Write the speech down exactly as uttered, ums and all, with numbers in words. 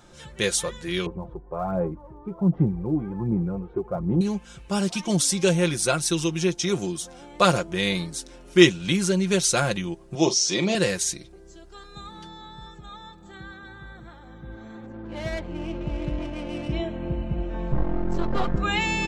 Peço a Deus, nosso Pai, que continue iluminando seu caminho para que consiga realizar seus objetivos. Parabéns! Feliz aniversário! Você merece!